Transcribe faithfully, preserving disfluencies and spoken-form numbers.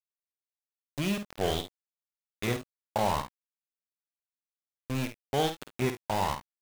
He pulled it off. He pulled it off.